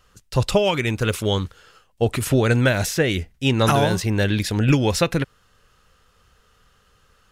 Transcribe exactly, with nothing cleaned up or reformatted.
ta tag i din telefon och få den med sig innan ja. du ens hinner liksom låsa telefonen.